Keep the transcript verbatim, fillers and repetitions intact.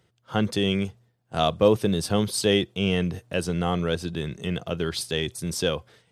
hunting, uh, both in his home state and as a non-resident in other states. And so